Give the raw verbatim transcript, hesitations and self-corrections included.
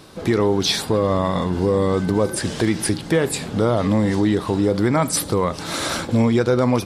Первого числа в двадцать тридцать пять, да, ну и уехал я двенадцатого. Ну, я тогда, может